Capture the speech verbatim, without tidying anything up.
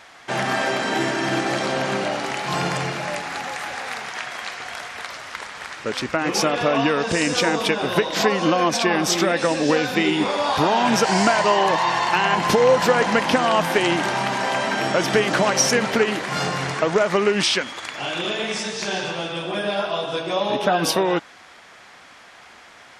But she backs up her European Championship victory last year in Stregham with the bronze medal, and Padraig McCarthy has been quite simply a revolution. And ladies and gentlemen, the winner of the gold. He comes forward.